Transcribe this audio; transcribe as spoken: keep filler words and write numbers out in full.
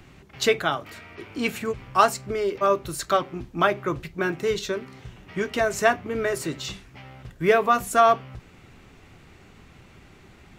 check out. If you ask me about the scalp micropigmentation, you can send me message via WhatsApp